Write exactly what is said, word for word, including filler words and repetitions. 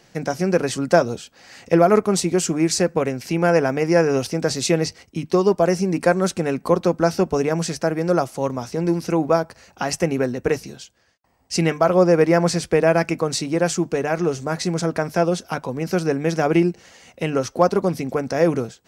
presentación de resultados. El valor consiguió subirse por encima de la media de doscientas sesiones y todo parece indicarnos que en el corto plazo podríamos estar viendo la formación de un throwback a este nivel de precios. Sin embargo, deberíamos esperar a que consiguiera superar los máximos alcanzados a comienzos del mes de abril en los cuatro con cincuenta euros.